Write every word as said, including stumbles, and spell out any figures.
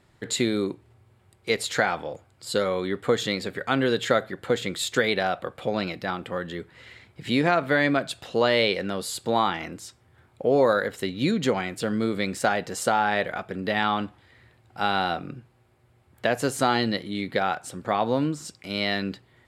to its travel. So you're pushing, so if you're under the truck, you're pushing straight up or pulling it down towards you. If you have very much play in those splines, or if the U-joints are moving side to side or up and down, um, that's a sign that you got some problems, and